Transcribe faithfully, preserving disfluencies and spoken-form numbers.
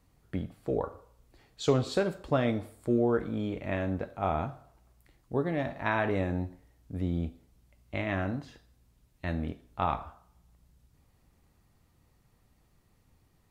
beat four. So instead of playing for, e, and, a, we're going to add in the and and the a.